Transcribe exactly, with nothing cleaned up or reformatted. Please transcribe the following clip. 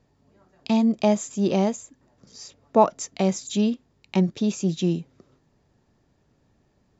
N S C S Sport S G and P C G